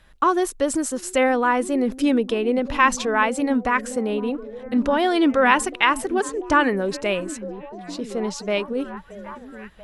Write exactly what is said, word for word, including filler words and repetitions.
All this business of sterilizing and fumigating and pasteurizing and vaccinating and boiling in boracic acid wasn't done in those days, she finished vaguely.